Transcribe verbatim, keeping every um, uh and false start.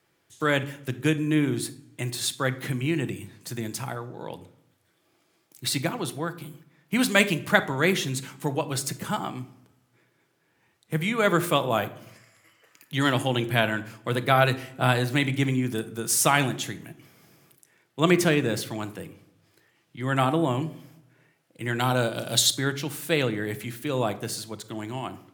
spread the good news and to spread community to the entire world. You see, God was working. He was making preparations for what was to come. Have you ever felt like you're in a holding pattern or that God uh, is maybe giving you the, the silent treatment? Well, let me tell you this for one thing. You are not alone, and you're not a, a spiritual failure if you feel like this is what's going on.